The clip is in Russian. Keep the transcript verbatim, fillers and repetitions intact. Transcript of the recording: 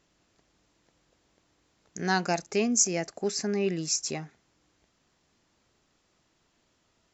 на гортензии откусанные листья